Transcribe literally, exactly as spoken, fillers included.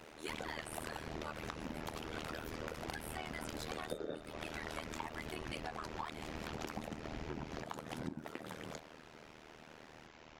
Yes! Bobby. Let's say there's a chance that you can give your kids everything they've ever wanted.